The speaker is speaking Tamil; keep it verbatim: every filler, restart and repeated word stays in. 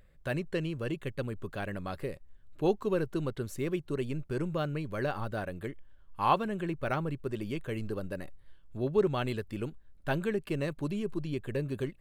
தனித்தனி வரி கட்டமைப்பு காரணமாக, போக்குவரத்து மற்றும் சேவைத் துறையின் பெரும்பான்மை வள ஆதாரங்கள் ஆவணங்களை பராமரிப்பதிலேயே கழிந்து வந்தன, ஒவ்வொரு மாநிலத்திலும் தங்களுக்கென புதிய புதிய கிடங்குகள்